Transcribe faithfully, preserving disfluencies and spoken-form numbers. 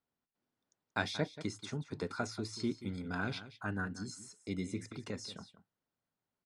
À chaque question peut être associée une image, un indice et des explications.